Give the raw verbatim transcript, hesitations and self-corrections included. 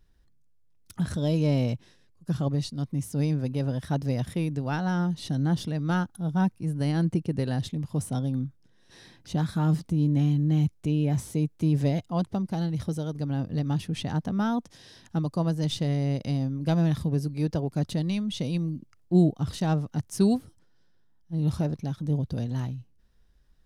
אחרי uh, כל כך הרבה שנות נישואים וגבר אחד ויחיד, וואלה, שנה שלמה רק הזדיינתי כדי להשלים חוסרים. שכבתי, נהניתי, עשיתי, ועוד פעם כאן אני חוזרת גם למשהו שאת אמרת, המקום הזה שגם אם אנחנו בזוגיות ארוכת שנים, שאם הוא עכשיו עצוב, אני לא חייבת להחדיר אותו אליי.